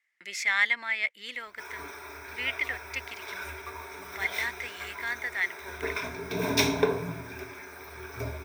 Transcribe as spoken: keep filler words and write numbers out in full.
വിശാലമായ ഈ ലോകത്ത് വീട്ടിലൊറ്റയ്ക്കിരിക്കുമ്പോൾ വല്ലാത്ത ഏകാന്തത അനുഭവപ്പെടുന്നു.